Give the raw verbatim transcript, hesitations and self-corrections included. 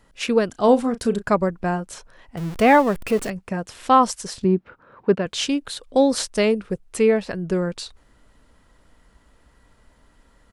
She went over to the cupboard bed, and there were Kit and Kat fast asleep, with their cheeks all stained with tears and dirt.